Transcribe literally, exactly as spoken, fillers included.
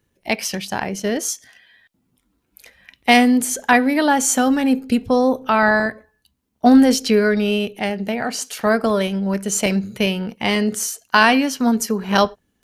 exercises. And I realized so many people are on this journey and they are struggling with the same thing. And I just want to help